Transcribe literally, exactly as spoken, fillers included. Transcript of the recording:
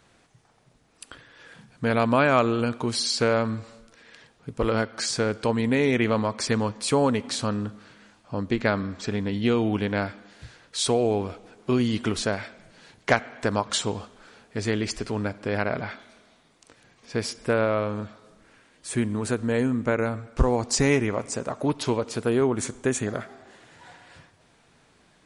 Me elame ajal, kus võib-olla üheks domineerivamaks emotsiooniks on, on pigem selline jõuline soov õigluse, kättemaksu ja selliste tunnete järele. Sest äh, sündmused meie ümber provotseerivad seda, kutsuvad seda jõuliselt esile.